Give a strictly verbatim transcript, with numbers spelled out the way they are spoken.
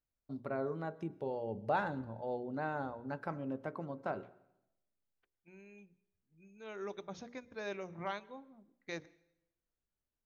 comprar una tipo van o una, una camioneta como tal. Mm, no, lo que pasa es que entre los rangos que